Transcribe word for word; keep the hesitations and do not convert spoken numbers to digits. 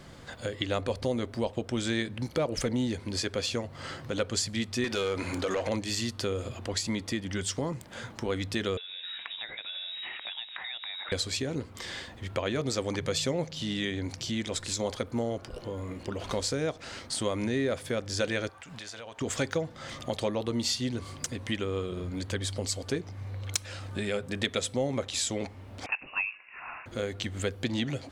Il est important de pouvoir proposer, d'une part, aux familles de ces patients, la possibilité de, de leur rendre visite à proximité du lieu de soins pour éviter le social. Et puis par ailleurs, nous avons des patients qui, qui lorsqu'ils ont un traitement pour, pour leur cancer, sont amenés à faire des allers-retours, des allers-retours fréquents entre leur domicile et puis le, l'établissement de santé. Et des déplacements bah, qui sont euh, qui peuvent être pénibles.